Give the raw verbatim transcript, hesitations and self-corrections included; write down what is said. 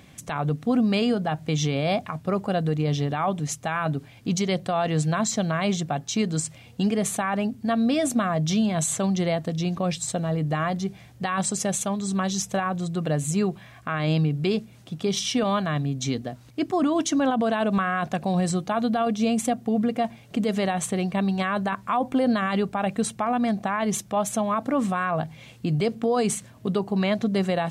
Estado, por meio da P G E, a Procuradoria-Geral do Estado e diretórios nacionais de partidos ingressarem na mesma A D I em ação direta de inconstitucionalidade da Associação dos Magistrados do Brasil, a A M B, que questiona a medida. E, por último, elaborar uma ata com o resultado da audiência pública que deverá ser encaminhada ao plenário para que os parlamentares possam aprová-la. E, depois, o documento deverá